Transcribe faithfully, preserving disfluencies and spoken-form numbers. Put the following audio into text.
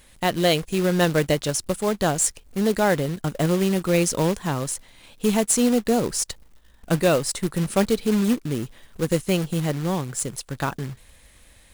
At length he remembered that just before dusk, in the garden of Evelina Gray's old house, he had seen a ghost, a ghost who confronted him mutely with a thing he had long since forgotten.